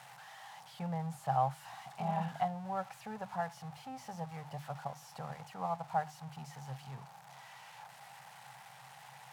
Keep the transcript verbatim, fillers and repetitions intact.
human self and, yeah. and work through the parts and pieces of your difficult story, through all the parts and pieces of you.